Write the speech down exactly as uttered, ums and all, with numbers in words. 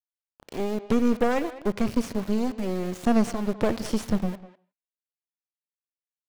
et bénévole au Café Sourire et Saint-Vincent-de-Paul de Sisteron.